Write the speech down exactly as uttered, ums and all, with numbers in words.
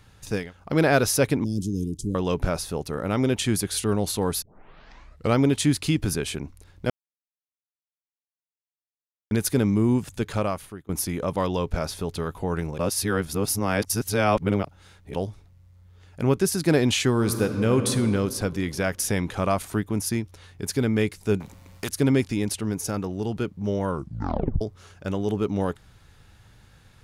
thing. I'm going to add a second modulator to our low-pass filter, and I'm going to choose external source, and I'm going to choose key position. Now, and it's going to move the cutoff frequency of our low-pass filter accordingly. And what this is going to ensure is that no two notes have the exact same cutoff frequency. It's going to make the it's going to make the instrument sound a little bit more and a little bit more